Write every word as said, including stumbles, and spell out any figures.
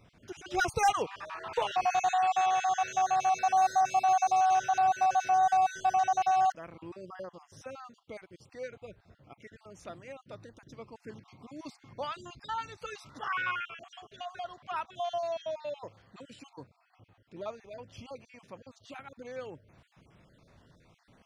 de rasteiro. Darlan vai avançando, perna esquerda, aquele lançamento, a tentativa com o Felipe Cruz. Olha o Alisson, espalha, o goleiro Pablo. Não chutou. Do lado de lá o Thiaguinho, o famoso Thiago Abreu.